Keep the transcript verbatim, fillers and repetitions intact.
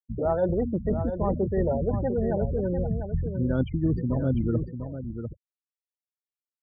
La réalité, c'est qu'ils sont à côté là. Laissez venir, laissez venir. Il a un tuyau, c'est normal, il veut leur, c'est normal, il veut leur.